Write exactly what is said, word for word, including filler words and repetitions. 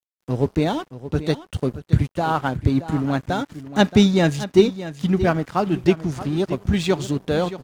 européen, peut-être plus tard un pays plus lointain, un pays invité qui nous permettra de découvrir plusieurs auteurs